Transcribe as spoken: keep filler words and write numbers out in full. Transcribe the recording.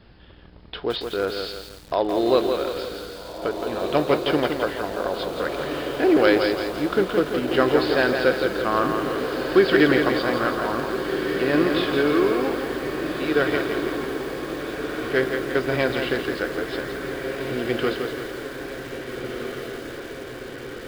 twist this a little bit, but you know, don't put too much pressure on it or else it'll break. Anyways, you can put the Jungle Sansetsukan, please forgive me if I'm saying that wrong, into either hand. Okay, because the hands are shaped exactly the same. And you can twist it.